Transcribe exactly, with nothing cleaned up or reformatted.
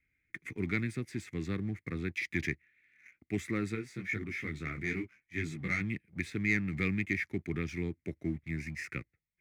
v organizaci Svazarmu v Praze čtyři. Posléze se však došla k závěru, že zbraň by se mi jen velmi těžko podařilo pokoutně získat.